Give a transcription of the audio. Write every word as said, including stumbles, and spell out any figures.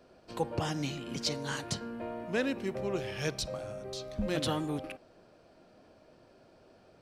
Many people hurt my heart. Many.